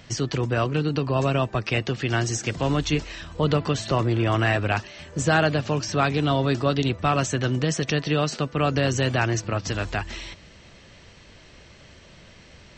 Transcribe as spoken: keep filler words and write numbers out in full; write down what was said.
sutra u Beogradu dogovara o paketu finansijske pomoći od oko sto miliona evra. Zarada Volkswagena u ovoj godini pala sedamdeset četiri posto, prodaja za jedanaest procenata.